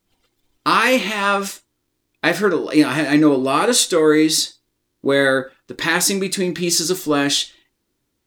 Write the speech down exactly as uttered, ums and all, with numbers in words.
I have, I've heard, a, you know, I know a lot of stories where the passing between pieces of flesh